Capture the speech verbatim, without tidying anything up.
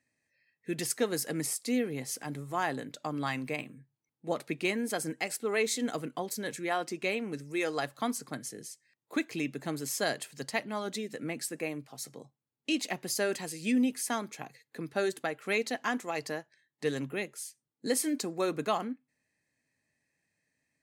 who discovers a mysterious and violent online game. What begins as an exploration of an alternate reality game with real-life consequences quickly becomes a search for the technology that makes the game possible. Each episode has a unique soundtrack composed by creator and writer Dylan Griggs. Listen to Woe Begone,